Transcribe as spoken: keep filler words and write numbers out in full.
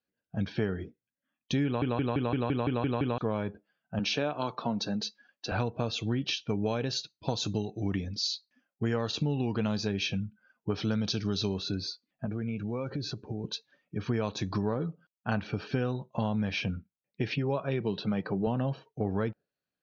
and Fury. Do like, like, like, like, like, like, like, subscribe, and share our content to help us reach the widest possible audience. We are a small organization with limited resources, and we need worker support if we are to grow and fulfill our mission. If you are able to make a one-off or regular